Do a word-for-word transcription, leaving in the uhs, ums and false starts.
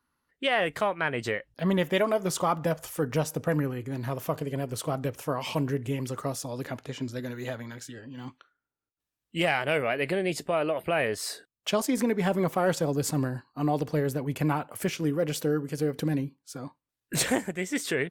Yeah, they can't manage it. I mean, if they don't have the squad depth for just the Premier League, then how the fuck are they going to have the squad depth for one hundred games across all the competitions they're going to be having next year, you know? Yeah, I know, right? They're going to need to buy a lot of players. Chelsea is going to be having a fire sale this summer on all the players that we cannot officially register because we have too many, so... This is true.